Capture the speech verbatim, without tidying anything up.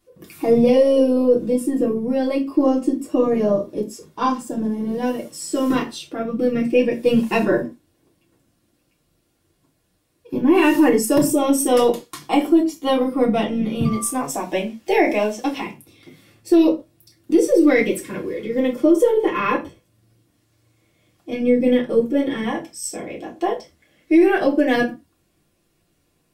Hello, this is a really cool tutorial. It's awesome and I love it so much. Probably my favorite thing ever. And my iPod is so slow, so I clicked the record button and it's not stopping. There it goes. Okay. So this is where it gets kind of weird. You're going to close out of the app and you're going to open up, sorry about that. You're going to open up